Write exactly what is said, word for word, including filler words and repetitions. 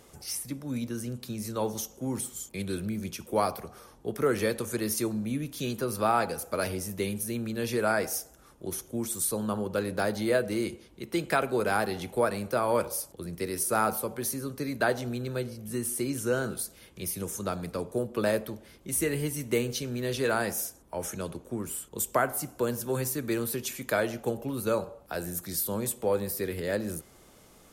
distribuídas em quinze novos cursos. Em dois mil e vinte e quatro, o projeto ofereceu mil e quinhentas vagas para residentes em Minas Gerais. Os cursos são na modalidade E A D e têm carga horária de quarenta horas. Os interessados só precisam ter idade mínima de dezesseis anos, ensino fundamental completo e ser residente em Minas Gerais. Ao final do curso, os participantes vão receber um certificado de conclusão. As inscrições podem ser realizadas